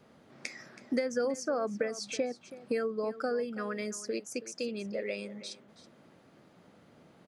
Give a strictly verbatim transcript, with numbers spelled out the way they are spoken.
There is also a breaststrap hill locally known as Sweet Sixteen in the range.